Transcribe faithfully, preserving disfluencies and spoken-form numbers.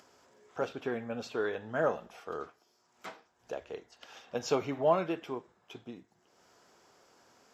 Presbyterian minister in Maryland for decades. And so he wanted it to to be